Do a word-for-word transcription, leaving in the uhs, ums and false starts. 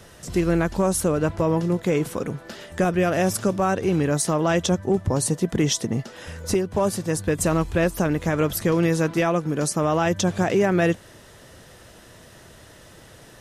stigli na Kosovo da pomognu Kejforu. Gabriel Escobar i Miroslav Lajčak u posjeti Prištini. Cilj posjete specijalnog predstavnika Evropske unije za dijalog Miroslava Lajčaka i Američkog